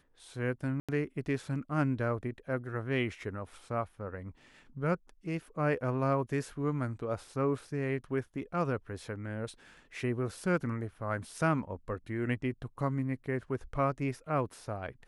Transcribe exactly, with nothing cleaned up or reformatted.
Certainly it is an undoubted aggravation of suffering, but if I allow this woman to associate with the other prisoners, she will certainly find some opportunity to communicate with parties outside.